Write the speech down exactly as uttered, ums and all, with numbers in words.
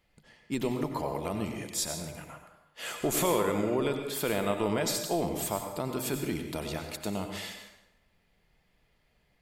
i de lokala nyhetssändningarna. Och föremålet för en av de mest omfattande förbrytarjakterna